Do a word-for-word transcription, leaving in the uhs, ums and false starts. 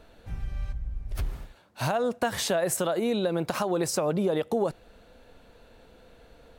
هل تخشى إسرائيل من تحول السعودية لقوة